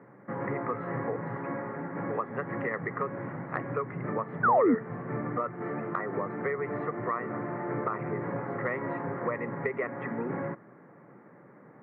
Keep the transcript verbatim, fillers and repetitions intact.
people's hopes. I was not scared because I thought it was smaller, but I was very surprised by his strength when it began to move.